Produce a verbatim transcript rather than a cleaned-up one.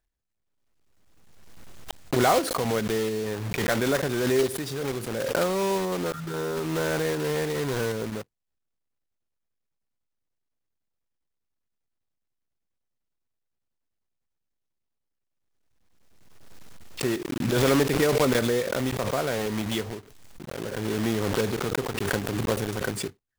Regulados, como el de que cante la canción de Lilo y Stitch, esa me gusta la de oh, no, no, no, na, na, na, na. Sí, yo solamente quiero ponerle a mi papá la de mi viejo, la, la canción de mi viejo, entonces yo creo que cualquier cantante puede hacer esa canción.